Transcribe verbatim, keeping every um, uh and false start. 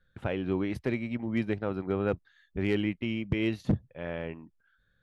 files हो गई, इस तरीके की मूवीज देखना पसंद करता हूँ, मतलब रियलिटी बेस्ड एंड